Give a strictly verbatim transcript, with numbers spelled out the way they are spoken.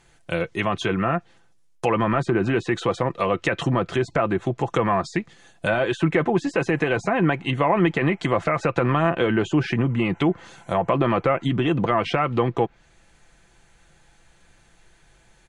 euh, éventuellement. Pour le moment, cela dit, le C X soixante aura quatre roues motrices par défaut pour commencer. Euh, sous le capot aussi, c'est assez intéressant. Il va y avoir une mécanique qui va faire certainement euh, le saut chez nous bientôt. Euh, on parle d'un moteur hybride branchable, donc on